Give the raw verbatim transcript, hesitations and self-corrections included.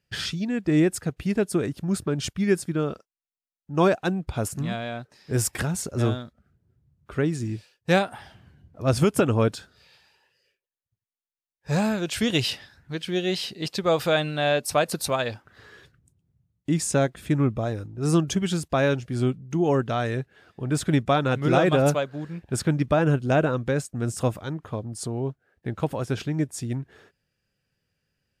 Schiene, der jetzt kapiert hat, so ich muss mein Spiel jetzt wieder neu anpassen. Ja, ja. Das ist krass, also ja. crazy. Ja. Was wird's denn heute? Ja, wird schwierig. Wird schwierig. Ich tippe auf ein äh, zwei zu zwei. Ich sag vier null Bayern. Das ist so ein typisches Bayern-Spiel, so do or die. Und das können die Bayern halt Müller leider, macht zwei Buden. Das können die Bayern halt leider am besten, wenn es drauf ankommt, so den Kopf aus der Schlinge ziehen.